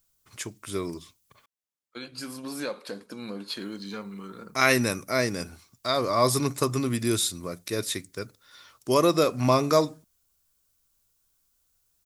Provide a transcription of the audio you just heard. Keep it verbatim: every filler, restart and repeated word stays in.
Çok güzel olur. Böyle cızbız yapacaktım böyle çevireceğim böyle. Aynen aynen. Abi ağzının tadını biliyorsun bak gerçekten. Bu arada mangal